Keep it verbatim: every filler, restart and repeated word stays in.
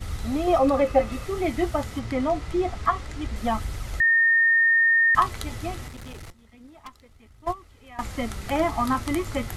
Mais on aurait perdu tous les deux parce que c'est l'empire assyrien. Assyrien qui, qui régnait à cette époque et à cette ère. On appelait cette